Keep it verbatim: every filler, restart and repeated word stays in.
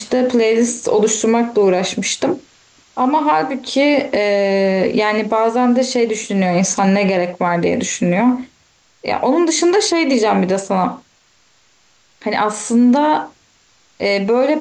işte playlist oluşturmakla uğraşmıştım. Ama halbuki e, yani bazen de şey düşünüyor insan, ne gerek var diye düşünüyor. Ya onun dışında şey diyeceğim bir de sana. Hani aslında e, böyle